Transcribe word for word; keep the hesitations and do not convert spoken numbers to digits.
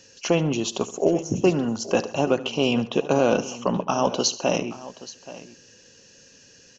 strangest of all things that ever came to earth from outer space.